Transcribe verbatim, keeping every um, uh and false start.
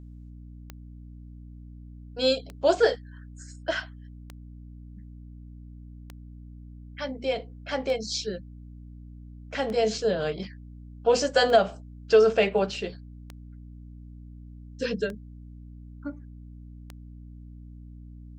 你不是看电看电视看电视而已，不是真的就是飞过去。对对，